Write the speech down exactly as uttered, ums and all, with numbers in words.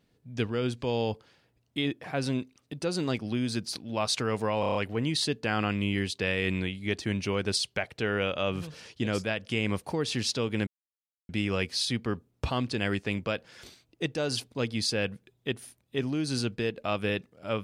the Rose Bowl, it hasn't, it doesn't like lose its luster overall. Like when you sit down on New Year's Day and you get to enjoy the specter of, mm-hmm. you know, yes. that game, of course you're still going to be like super pumped and everything, but it does, like you said, it it loses a bit of it, of